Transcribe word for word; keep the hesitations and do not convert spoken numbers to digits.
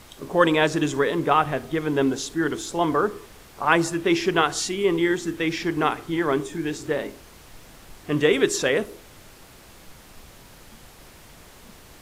According as it is written, God hath given them the spirit of slumber, eyes that they should not see, and ears that they should not hear unto this day. And David saith,